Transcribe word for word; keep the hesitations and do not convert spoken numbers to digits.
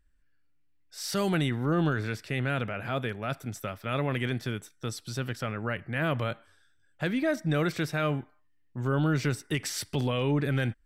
so many rumors just came out about how they left and stuff. And I don't want to get into the specifics on it right now, but have you guys noticed just how rumors just explode and then